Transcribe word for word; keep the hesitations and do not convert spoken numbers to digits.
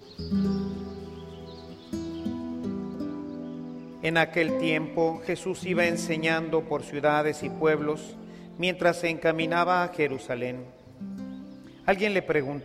En aquel tiempo Jesús iba enseñando por ciudades y pueblos mientras se encaminaba a Jerusalén. Alguien le preguntó: